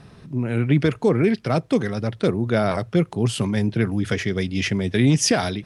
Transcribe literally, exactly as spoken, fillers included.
ripercorrere il tratto che la tartaruga ha percorso mentre lui faceva i dieci metri iniziali.